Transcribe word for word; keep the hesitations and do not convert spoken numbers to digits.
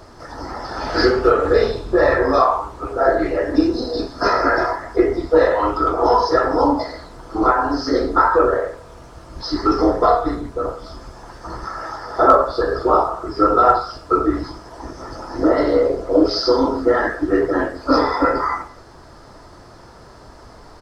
Je peux faire l'ordre de la ligne et puis faire un grand serment pour attiser ma colère, si je ne tombe pas pénitence. Alors cette fois, Jonas obéit. Mais on sent bien qu'il est inquiet.